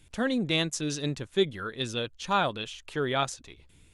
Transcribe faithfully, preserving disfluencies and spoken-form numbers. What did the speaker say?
Turning dances into figure is a childish curiosity.